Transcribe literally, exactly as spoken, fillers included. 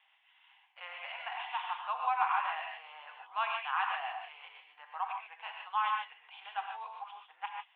يا اما احنا هندور على اونلاين على برامج الذكاء الصناعي اللي بتتيح لنا فرصه ان احنا